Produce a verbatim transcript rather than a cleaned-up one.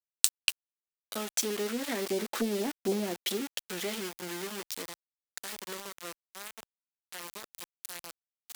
Orutindo rw'erangi erikwera n'eya pinki ruri ahaiguru y'omugyera kandi n'omu rubaju rwarwo hariho ebitaara.